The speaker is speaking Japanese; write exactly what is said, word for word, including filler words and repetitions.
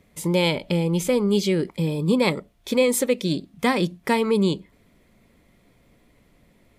ですね、えー、にせんにじゅうにねん記念すべきだいいっかいめに